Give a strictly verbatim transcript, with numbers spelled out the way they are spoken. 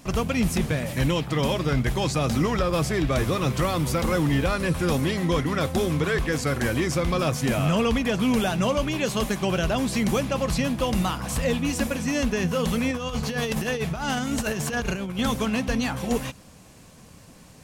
Príncipe. En otro orden de cosas, Lula da Silva y Donald Trump se reunirán este domingo en una cumbre que se realiza en Malasia. No lo mires, Lula, no lo mires o te cobrará un cincuenta por ciento más. El vicepresidente de Estados Unidos, J D Vance, se reunió con Netanyahu